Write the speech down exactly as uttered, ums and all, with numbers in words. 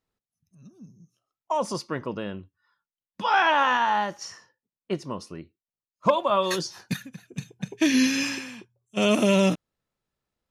Mm. Also sprinkled in, but it's mostly hobos. uh...